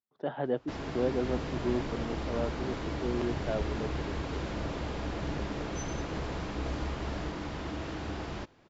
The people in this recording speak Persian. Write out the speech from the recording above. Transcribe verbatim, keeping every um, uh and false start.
هدفی که باید ازت عبور کنه و توقع داشته که یه تحولاتی داشته باشه.